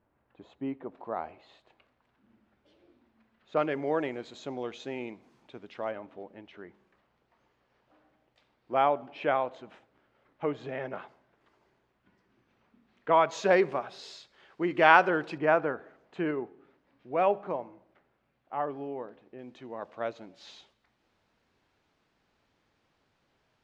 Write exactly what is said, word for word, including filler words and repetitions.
to speak of Christ. Sunday morning is a similar scene to the triumphal entry. Loud shouts of Hosanna. God save us. We gather together to welcome our Lord into our presence.